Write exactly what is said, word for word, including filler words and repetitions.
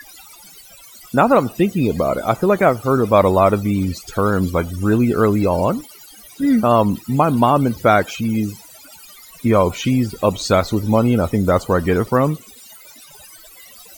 Now that I'm thinking about it, I feel like I've heard about a lot of these terms like really early on. Mm. Um, my mom, in fact, she's, you know, she's obsessed with money, and I think that's where I get it from.